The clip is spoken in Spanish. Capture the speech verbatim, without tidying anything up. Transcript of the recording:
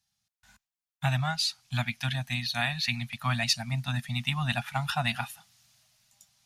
Además, la victoria de Israel significó el aislamiento definitivo de la Franja de Gaza.